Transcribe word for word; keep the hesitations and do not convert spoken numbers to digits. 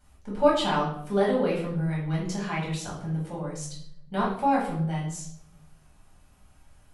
The poor child fled away from her and went to hide herself in the forest, not far from thence.